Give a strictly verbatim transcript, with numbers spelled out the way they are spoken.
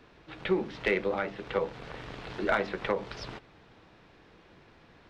two stable isotope, isotopes.